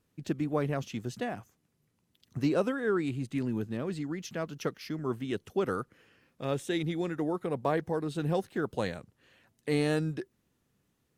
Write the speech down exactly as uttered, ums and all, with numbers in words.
to be White House Chief of Staff. The other area he's dealing with now is he reached out to Chuck Schumer via Twitter, uh, saying he wanted to work on a bipartisan health care plan. And